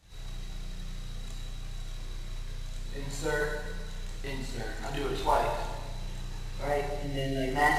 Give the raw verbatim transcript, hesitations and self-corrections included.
Insert, insert. I'll do it twice. Right, and then like match